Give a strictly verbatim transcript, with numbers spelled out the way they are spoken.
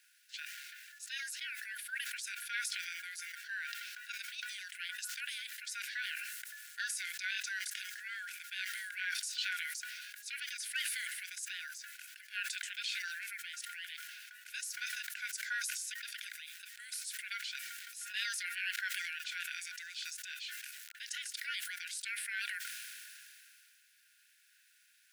Snails here grow forty percent faster than those in the pond, and the meat yield rate is thirty-eight percent higher. Also, diatoms can grow in the bamboo raft's shadows, serving as free food for the snails. Compared to traditional river-based breeding, this method cuts costs significantly and boosts production. Snails are very popular in China as a delicious dish. They taste great whether stir-fried or